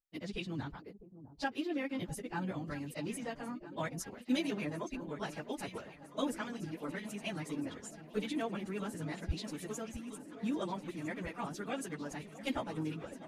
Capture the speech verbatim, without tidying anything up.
an educational nonprofit. Shop Asian American and Pacific Islander-owned brands at Macy's dot com or in store. You may be aware that most people who are Black have O-type blood. O is commonly needed for emergencies and life-saving measures. But did you know one in three of us is a match for patients with sickle cell disease? You, along with the American Red Cross, regardless of your blood type, can help by donating blood.